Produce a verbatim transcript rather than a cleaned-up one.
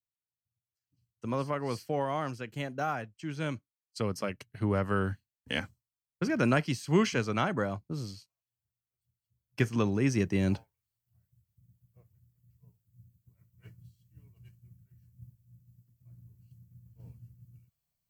The motherfucker with four arms that can't die. Choose him. So it's like whoever. Yeah. He's got the Nike swoosh as an eyebrow. This is gets a little lazy at the end.